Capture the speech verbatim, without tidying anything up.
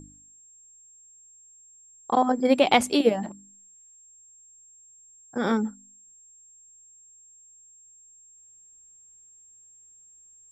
Oh, jadi kayak S I ya? Heeh.